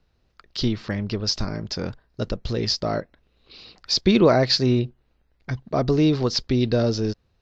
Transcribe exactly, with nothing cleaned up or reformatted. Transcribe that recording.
keyframe, give us time to let the play start. Speed will actually, I, I believe what speed does is